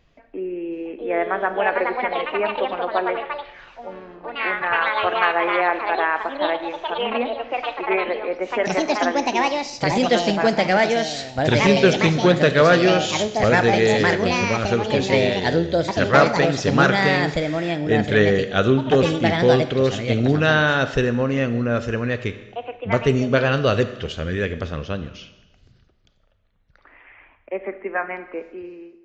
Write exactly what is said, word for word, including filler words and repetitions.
y, y además dan buena previsión del tiempo, con lo cual es un, una jornada ideal para pasar allí en familia y ver de cerca. trescientos cincuenta caballos. trescientos cincuenta caballos. trescientos cincuenta caballos. Parece que van a ser ustedes entre adultos se rapen, se marquen entre adultos y potros en una ceremonia, en una ceremonia que va, teniendo, va ganando adeptos a medida que pasan los años. Efectivamente. Y